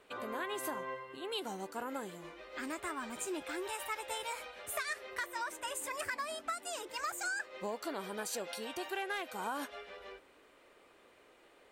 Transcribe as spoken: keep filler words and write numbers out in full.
って何さ、意味がわからないよ。あなたは町に歓迎されている。さあ、仮装して一緒にハロウィンパーティー行きましょう。僕の話を聞いてくれないか？